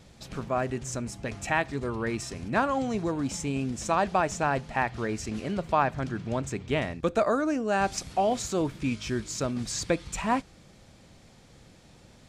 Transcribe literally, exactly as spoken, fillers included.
provided some spectacular racing. Not only were we seeing side-by-side pack racing in the five hundred once again, but the early laps also featured some spectacular